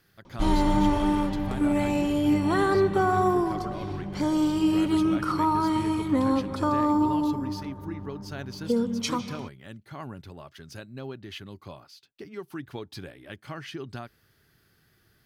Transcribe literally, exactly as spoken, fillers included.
Roadside assistance, free towing, and car rental options at no additional cost. Get your free quote today at CarShield dot com.